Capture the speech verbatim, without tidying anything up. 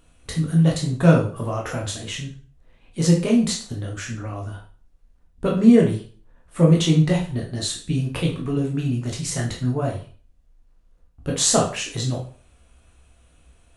and letting go of our translation is against the notion rather, but merely from its indefiniteness being capable of meaning that he sent him away. But such is not